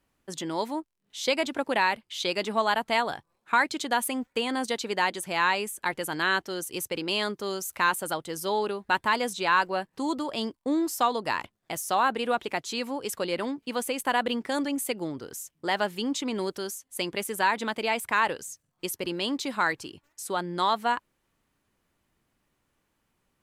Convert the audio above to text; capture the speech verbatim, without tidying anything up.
De novo, chega de procurar, chega de rolar a tela. Heart te dá centenas de atividades reais, artesanatos, experimentos, caças ao tesouro, batalhas de água, tudo em um só lugar. É só abrir o aplicativo, escolher um e você estará brincando em segundos. Leva vinte minutos, sem precisar de materiais caros. Experimente Hearty, sua nova